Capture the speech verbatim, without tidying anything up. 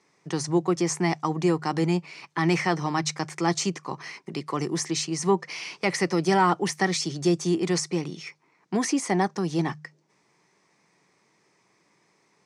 do zvukotěsné audiokabiny a nechat ho mačkat tlačítko, kdykoliv uslyší zvuk, jak se to dělá u starších dětí i dospělých. Musí se na to jinak.